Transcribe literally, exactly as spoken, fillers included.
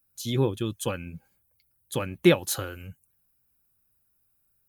机会，我就转转调成